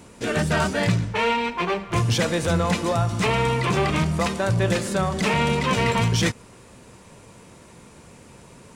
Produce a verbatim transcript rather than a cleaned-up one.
Je le savais. J'avais un emploi fort intéressant. J'ai